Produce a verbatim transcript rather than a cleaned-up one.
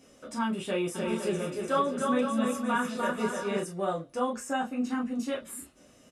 Time to show you some pictures of dogs making a splash at this year's World Dog Surfing Championships.